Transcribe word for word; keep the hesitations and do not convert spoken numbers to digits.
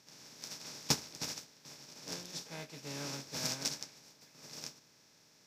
just pack it down like that.